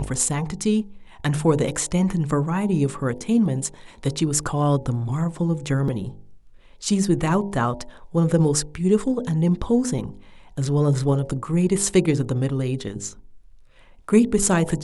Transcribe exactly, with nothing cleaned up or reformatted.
for sanctity and for the extent and variety of her attainments that she was called the Marvel of Germany. She is without doubt one of the most beautiful and imposing, as well as one of the greatest figures of the Middle Ages. Great besides the